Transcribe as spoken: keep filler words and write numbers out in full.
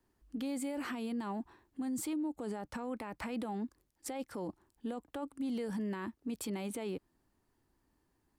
गेजेर हायेनाव मोनसे मख'जाथाव दाथाय दं, जायखौ लकतक बिलो होनना मिथिनाय जायो।